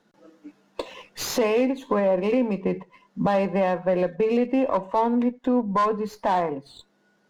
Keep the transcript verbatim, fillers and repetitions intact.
Sales were limited by the availability of only two body styles.